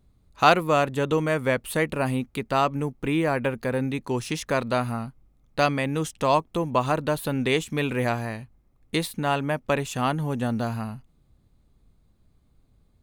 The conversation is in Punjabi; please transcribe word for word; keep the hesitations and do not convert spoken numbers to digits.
ਹਰ ਵਾਰ ਜਦੋਂ ਮੈਂ ਵੈੱਬਸਾਈਟ ਰਾਹੀਂ ਕਿਤਾਬ ਨੂੰ ਪ੍ਰੀ ਆਰਡਰ ਕਰਨ ਦੀ ਕੋਸ਼ਿਸ਼ ਕਰਦਾ ਹਾਂ, ਤਾਂ ਮੈਨੂੰ ਸਟਾਕ ਤੋਂ ਬਾਹਰ ਦਾ ਸੰਦੇਸ਼ ਮਿਲ ਰਿਹਾ ਹੈ, ਇਸ ਨਾਲ ਮੈਂ ਪਰੇਸ਼ਾਨ ਹੋ ਜਾਂਦਾ ਹਾਂ